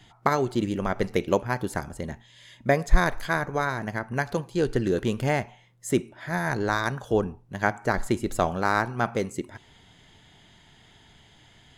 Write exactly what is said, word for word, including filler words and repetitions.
เป้า จี ดี พี ลงมาเป็นติดลบ ห้าจุดสามเปอร์เซ็นต์ นะแบงก์ชาติคาดว่านะครับนักท่องเที่ยวจะเหลือเพียงแค่สิบห้าล้านคนนะครับจากสี่สิบสองล้านมาเป็นสิบ